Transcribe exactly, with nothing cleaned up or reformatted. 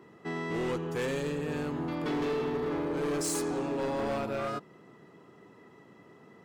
O tempo explora